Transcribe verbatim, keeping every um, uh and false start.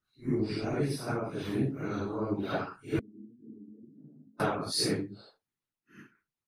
Iugoslàvia estava present, però no va votar i estava absent.